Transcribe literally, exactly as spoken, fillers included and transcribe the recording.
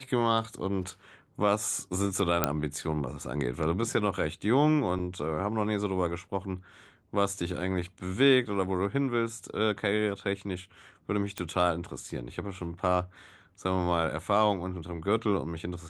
gemacht und was sind so deine Ambitionen, was das angeht? Weil du bist ja noch recht jung und äh, haben noch nie so drüber gesprochen, was dich eigentlich bewegt oder wo du hin willst, äh, karrieretechnisch, würde mich total interessieren. Ich habe ja schon ein paar, sagen wir mal, Erfahrungen unter dem Gürtel und mich interessiert